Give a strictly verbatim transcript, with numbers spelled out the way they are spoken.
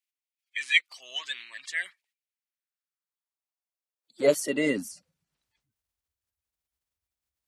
Is it cold in winter? Yes, it is.